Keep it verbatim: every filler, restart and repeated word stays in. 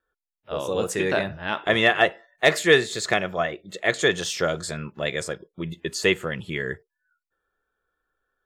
Oh, What's level let's two get again? That map. I mean, I extra is just kind of like extra just shrugs and like it's like we it's safer in here.